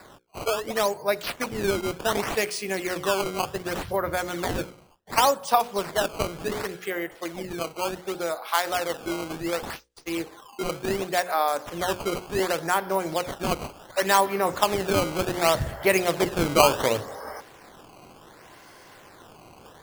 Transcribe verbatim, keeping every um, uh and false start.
So, you know, like speaking of the twenty-six, you know, you're growing up in the sport of M M A. How tough was that transition period for you, you know, going through the highlight of being in the U F C, you know, being that uh, tumultuous period of not knowing what's next, and now, you know, coming into uh, getting a victory belt for us?